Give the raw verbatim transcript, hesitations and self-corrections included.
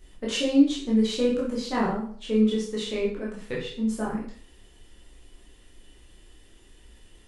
A change in the shape of the shell changes the shape of the fish inside.